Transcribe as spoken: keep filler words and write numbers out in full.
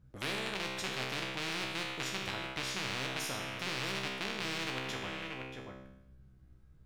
वेळ वच्चे खातीर पयलीं एक अशी धाकटीशी न्हंय आसा ती न्हंय हुपून वयर वच्चें पडटा